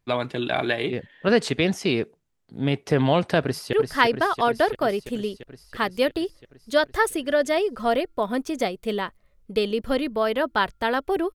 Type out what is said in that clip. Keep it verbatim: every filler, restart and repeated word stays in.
davanti a a lei. Però se ci pensi, mette molta ରୁ pressione. ଖାଇବା order କରିଥିଲି। ଖାଦ୍ୟଟି ଯଥାଶୀଘ୍ର ଯାଇ ଘରେ ପହଞ୍ଚି ଯାଇଥିଲା। ଡେଲିଭରି ବୟର ବାର୍ତ୍ତାଳାପରୁ